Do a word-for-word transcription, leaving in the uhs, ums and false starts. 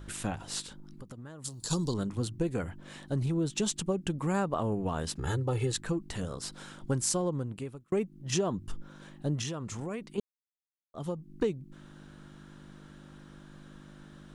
fast. But the man from Cumberland was bigger, and he was just about to grab our wise man by his coattails when Solomon gave a great jump and jumped right in of a big